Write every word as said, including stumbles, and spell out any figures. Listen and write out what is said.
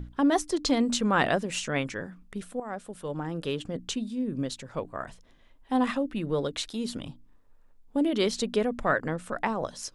I must attend to my other stranger before I fulfill my engagement to you, Mister Hogarth, and I hope you will excuse me. When it is to get a partner for Alice.